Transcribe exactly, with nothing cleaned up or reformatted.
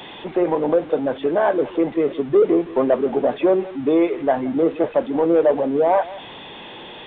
de monumentos nacionales, siempre se debe con la preocupación de las iglesias patrimonio de la humanidad